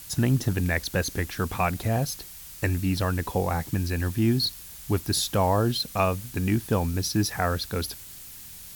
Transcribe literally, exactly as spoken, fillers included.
Listening to the Next Best Picture podcast, and these are Nicole Ackman's interviews with the stars of the new film Missus Harris Goes to